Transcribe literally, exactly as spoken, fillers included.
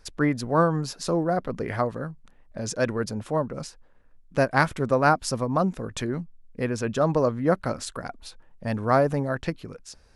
spreads worms so rapidly, however, as Edwards informed us, that after the lapse of a month or two, it is a jumble of yucca scraps and writhing articulates.